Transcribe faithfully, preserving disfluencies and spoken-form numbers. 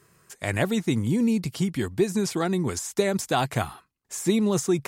and everything you need to keep your business running with Stamps dot com. Seamlessly